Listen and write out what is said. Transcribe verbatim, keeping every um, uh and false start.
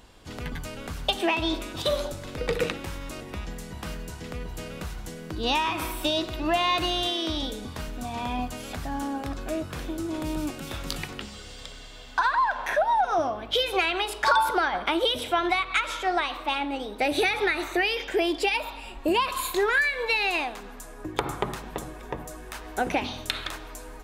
It's ready. Yes, it's ready. Let's go open it. Oh, cool. His name is Cosmo, and he's from the Astrolife family. So here's my three creatures. Let's slime them. Okay.